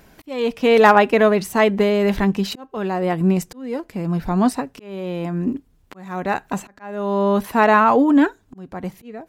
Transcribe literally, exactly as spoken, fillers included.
Y es que la Biker Oversight de, de Frankie Shop o la de Acne Studios, que es muy famosa, que pues ahora ha sacado Zara una muy parecida,